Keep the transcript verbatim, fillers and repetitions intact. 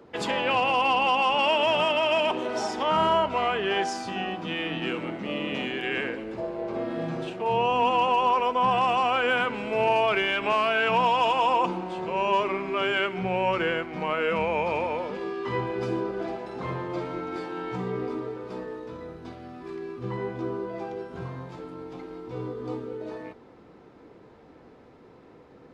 Самое синее в мире, черное море мое, черное море мое.